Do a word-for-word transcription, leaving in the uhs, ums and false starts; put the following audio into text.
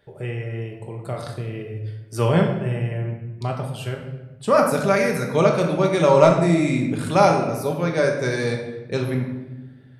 כל כך זורם. מה אתה חושב? תשמע, צריך להגיד, זה כל הכדורגל ההולנדי בכלל, עזוב רגע את ארווין